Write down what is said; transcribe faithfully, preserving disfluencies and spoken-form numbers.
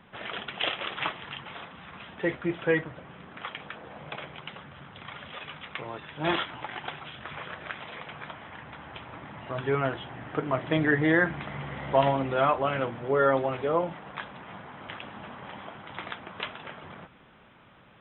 Take a piece of paper. Go like that. What I'm doing is putting my finger here, following the outline of where I want to go.